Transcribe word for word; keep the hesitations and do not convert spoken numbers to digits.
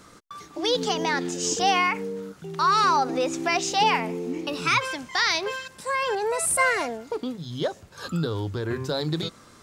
We came out to share all this fresh air and have some fun playing in the sun. Yep, no better time to be